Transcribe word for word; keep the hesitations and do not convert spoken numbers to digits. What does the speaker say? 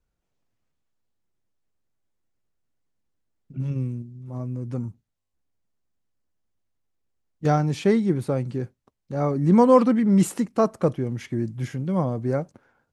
Hmm, anladım. Yani şey gibi sanki. Ya limon orada bir mistik tat katıyormuş gibi düşündüm ama bir ya.